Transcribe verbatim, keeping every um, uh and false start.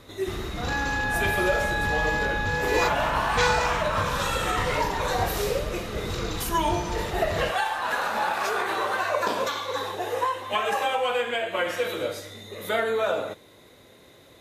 Syphilis is one of them. True. Understand what they meant by syphilis? Very well.